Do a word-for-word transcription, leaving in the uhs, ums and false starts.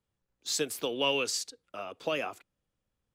since the lowest uh, playoff